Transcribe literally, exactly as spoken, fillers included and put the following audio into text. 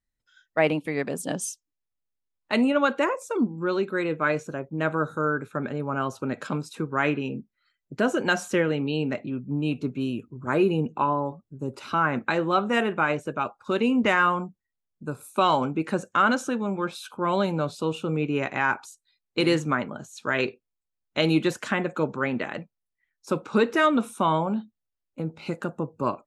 writing for your business. And you know what? That's some really great advice that I've never heard from anyone else when it comes to writing. It doesn't necessarily mean that you need to be writing all the time. I love that advice about putting down the phone, because honestly, when we're scrolling those social media apps, it is mindless, right? And you just kind of go brain dead. So put down the phone and pick up a book.